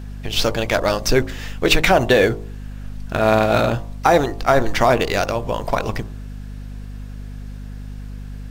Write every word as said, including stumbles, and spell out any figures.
I'm still going to get round to, which I can do. Uh, I haven't I haven't tried it yet though, but I'm quite looking